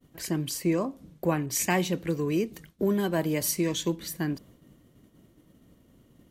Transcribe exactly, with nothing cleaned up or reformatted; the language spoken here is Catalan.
Exempció quan s'haja produït una variació substancial